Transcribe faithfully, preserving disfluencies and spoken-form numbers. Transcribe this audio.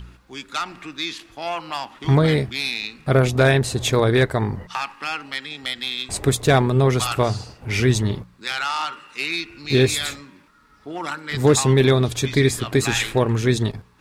Мы рождаемся человеком спустя множество жизней. Есть восемь миллионов четыреста тысяч форм жизни.